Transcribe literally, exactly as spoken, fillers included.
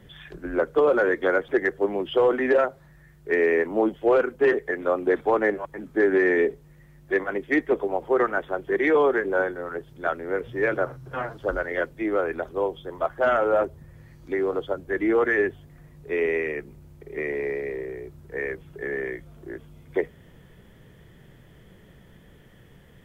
la, toda la declaración que fue muy sólida, eh, muy fuerte, en donde pone nuevamente de, de manifiesto como fueron las anteriores, la de la, la Universidad de La Matanza, la negativa de las dos embajadas. Le digo, los anteriores eh, eh, eh, eh, que